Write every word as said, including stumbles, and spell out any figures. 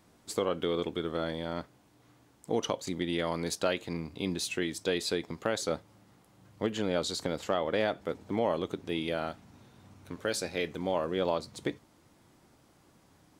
Just thought I'd do a little bit of a uh, autopsy video on this Daikin Industries D C compressor. Originally I was just going to throw it out, but the more I look at the uh, compressor head, the more I realise it's a bit